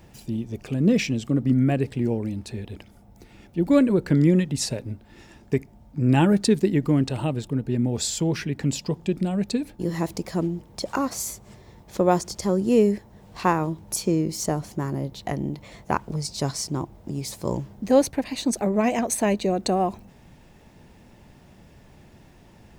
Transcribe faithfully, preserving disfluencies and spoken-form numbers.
the, the clinician is going to be medically orientated. If you go into a community setting, the narrative that you're going to have is going to be a more socially constructed narrative. You have to come to us for us to tell you how to self-manage, and that was just not useful. Those professionals are right outside your door.